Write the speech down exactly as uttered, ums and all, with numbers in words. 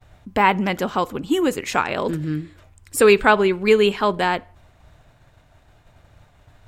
bad mental health when he was a child. Mm-hmm. So he probably really held that